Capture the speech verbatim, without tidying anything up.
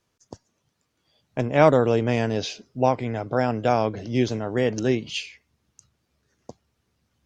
An elderly man is walking a brown dog using a red leash.